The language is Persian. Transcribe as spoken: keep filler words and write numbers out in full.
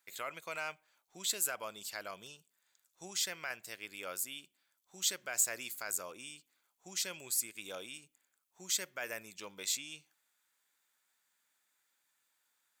تکرار میکنم: هوش زبانی کلامی، هوش منطقی ریاضی، هوش بصری فضایی، هوش موسیقیایی، هوش بدنی جنبشی،